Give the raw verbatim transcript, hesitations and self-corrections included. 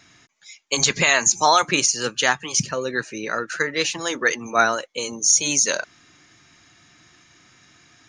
In Japan, smaller pieces of Japanese calligraphy are traditionally written while in seiza.